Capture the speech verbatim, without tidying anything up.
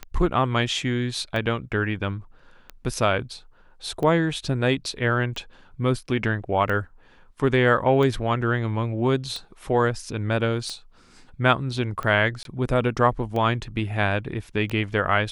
Put on my shoes, I don't dirty them. Besides, squires to knights errant mostly drink water, for they are always wandering among woods, forests, and meadows, mountains and crags, without a drop of wine to be had if they gave their eyes